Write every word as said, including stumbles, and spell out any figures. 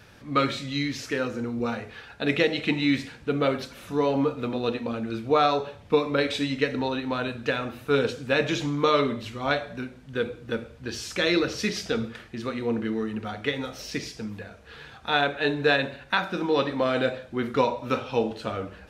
most used scales in a way. And again, you can use the modes from the melodic minor as well, but make sure you get the melodic minor down first. They're just modes, right? The, the, the, the scalar system is what you want to be worrying about, getting that system down. Um, and then after the melodic minor, we've got the whole tone.